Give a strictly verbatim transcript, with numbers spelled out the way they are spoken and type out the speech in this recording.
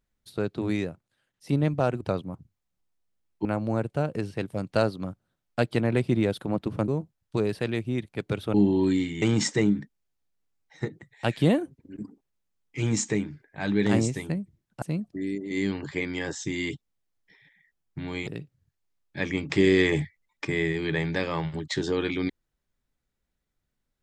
resto de tu vida. Sin embargo, fantasma. Una muerta es el fantasma. ¿A quién elegirías como tu fantasma? Puedes elegir qué persona. Uy, Einstein. ¿A quién? Einstein, Albert ¿A Einstein. Einstein? ¿Ah, sí? Sí, un genio así, muy, Ok. alguien que, que hubiera indagado mucho sobre el universo.